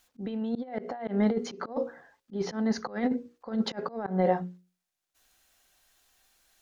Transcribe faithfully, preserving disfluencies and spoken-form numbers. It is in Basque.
Bi mila eta hemeretziko Gizonezkoen Kontxako Bandera.